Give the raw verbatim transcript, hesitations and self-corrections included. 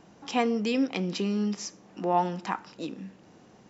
Ken Lim and James Wong Tuck Yim